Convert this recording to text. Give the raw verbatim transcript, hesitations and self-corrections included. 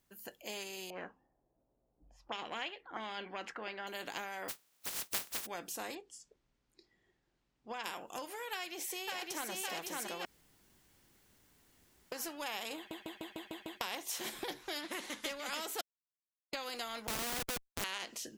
a spotlight on what's going on at our websites. Wow, over at I D C, a ton of stuff is going on. It was away, but there were also going on while at